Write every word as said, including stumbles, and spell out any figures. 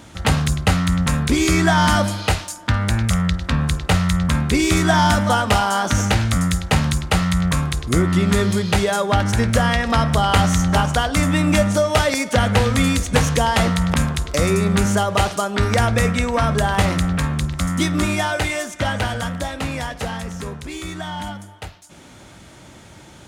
Pilaf, pilaf a mass. Working every day, I watch the time I pass. Cause the living gets so white, I go reach the sky. Hey, Mister Batman, me I beg you a blind. Give me a raise, cause a long time me I try. So pilaf.